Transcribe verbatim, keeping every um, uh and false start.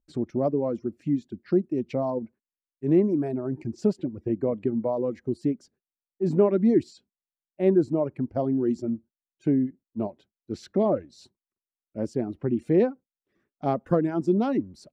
or to otherwise refuse to treat their child in any manner inconsistent with their God-given biological sex is not abuse and is not a compelling reason to not disclose. That sounds pretty fair. Uh, pronouns and names